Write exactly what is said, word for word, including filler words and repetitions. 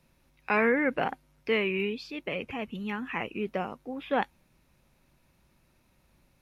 而日本对于西北太平洋海域的估算